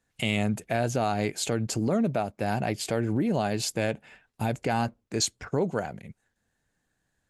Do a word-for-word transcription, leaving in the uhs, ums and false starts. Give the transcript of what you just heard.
And as I started to learn about that, I started to realize that I've got this programming